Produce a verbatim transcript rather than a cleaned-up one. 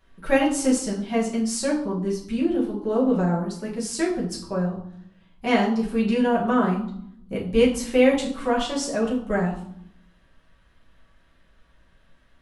The credit system has encircled this beautiful globe of ours like a serpent's coil, and, if we do not mind, it bids fair to crush us out of breath.